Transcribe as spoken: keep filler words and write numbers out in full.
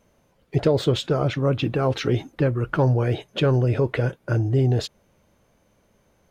It also stars Roger Daltrey, Deborah Conway, John Lee Hooker, and Nina Simone.